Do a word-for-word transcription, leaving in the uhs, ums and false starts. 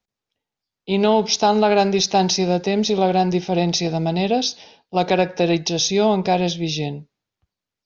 I no obstant la gran distància de temps i la gran diferència de maneres, la caracterització encara és vigent.